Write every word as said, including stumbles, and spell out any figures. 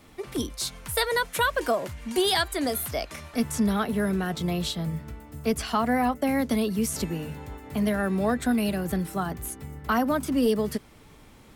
Peach. seven up Tropical. Be optimistic. It's not your imagination. It's hotter out there than it used to be, and there are more tornadoes and floods. I want to be able to